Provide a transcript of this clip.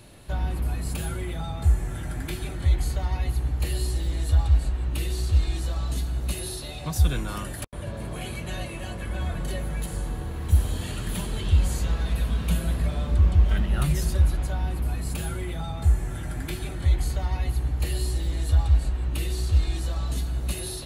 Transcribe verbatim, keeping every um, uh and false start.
Was machst du denn da? Dein Ernst?